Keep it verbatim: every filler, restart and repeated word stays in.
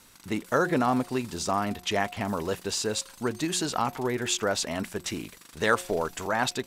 The ergonomically designed jackhammer lift assist reduces operator stress and fatigue, therefore drastically